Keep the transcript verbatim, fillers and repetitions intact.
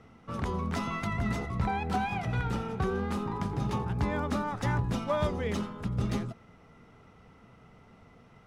I never have to worry.